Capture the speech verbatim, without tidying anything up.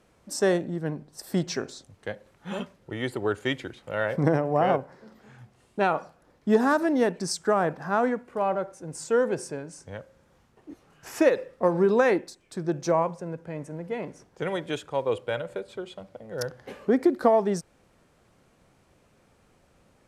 say even features. Okay. We use the word features. All right. Wow. Good. Now, you haven't yet described how your products and services yep. fit or relate to the jobs and the pains and the gains. Didn't we just call those benefits or something? Or? We could call these